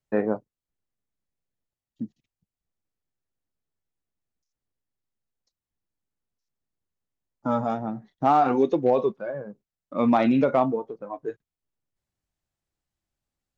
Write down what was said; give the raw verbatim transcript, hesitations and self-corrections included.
रहेगा। हाँ हाँ हाँ। हाँ वो तो बहुत होता है, माइनिंग का काम बहुत होता है वहाँ पे।